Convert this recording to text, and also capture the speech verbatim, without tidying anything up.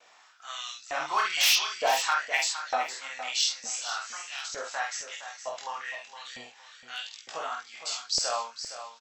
Um, I'm going to be showing you guys how to extract your animations uh, from After Effects uploaded and uh, put on YouTube. So, so